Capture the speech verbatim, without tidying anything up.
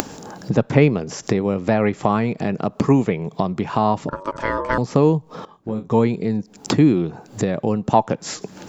The payments they were verifying and approving on behalf of the council were going into their own pockets.